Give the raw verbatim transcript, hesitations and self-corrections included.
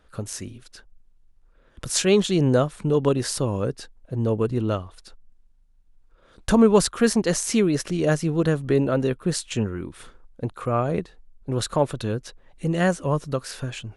conceived. But strangely enough, nobody saw it and nobody laughed. Tommy was christened as seriously as he would have been under a Christian roof, and cried and was comforted in as orthodox fashion.